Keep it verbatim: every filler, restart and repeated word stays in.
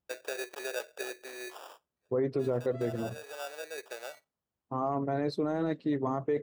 वही तो जाकर देखना। हाँ, मैंने सुना है ना कि वहाँ पे